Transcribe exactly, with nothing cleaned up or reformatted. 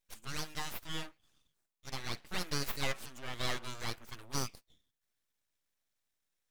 is nine days clear. And then like Coinbase, the options are available like within a week.